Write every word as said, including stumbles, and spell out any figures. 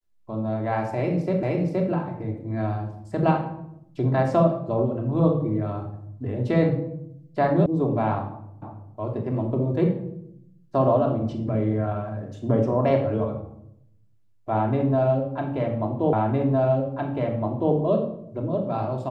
Còn gà xé thì xếp đấy thì xếp lại thì uh, xếp lại. Trứng thái sợi, giò lụa nấm hương thì uh, để lên trên. Chai nước dùng vào, có thể thêm mắm tôm yêu thích. Sau đó là mình trình bày uh, trình bày cho nó đẹp là được. Và nên uh, ăn kèm mắm tôm và nên uh, ăn kèm mắm tôm ớt, giấm ớt và rau sống.